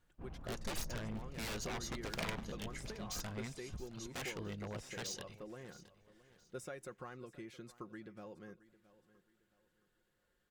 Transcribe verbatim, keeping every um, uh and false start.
At this time, he has also developed an interest in science, especially in electricity. The sites are prime locations for redevelopment.